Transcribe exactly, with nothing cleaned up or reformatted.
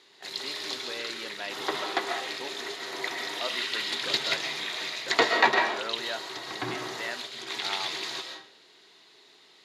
And this is where you make it valuable. Obviously, you've got those few things that I mentioned earlier. Miss them. Um,